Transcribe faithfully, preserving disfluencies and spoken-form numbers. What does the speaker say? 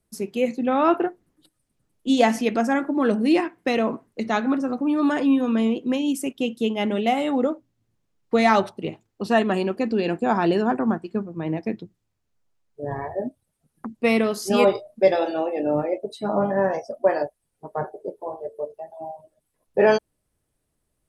sé qué, esto y lo otro. Y así pasaron como los días, pero estaba conversando con mi mamá y mi mamá me dice que quien ganó la Euro fue Austria. O sea, imagino que tuvieron que bajarle dos al romántico, pues imagínate tú. Claro. Pero sí. No, pero no, yo no había escuchado nada de eso. Bueno, aparte que con deporte no. Pero